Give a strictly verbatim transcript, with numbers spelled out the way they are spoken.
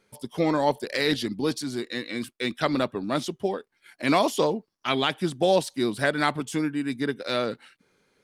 the corner, off the edge, and blitzes and, and, and coming up and run support. And also, I like his ball skills. Had an opportunity to get a uh,